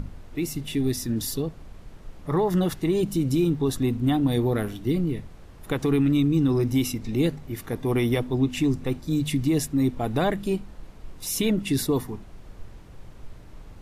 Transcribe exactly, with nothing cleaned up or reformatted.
тысяча восемьсот, ровно в третий день после дня моего рождения, в который мне минуло десять лет и в который я получил такие чудесные подарки, в семь часов утра.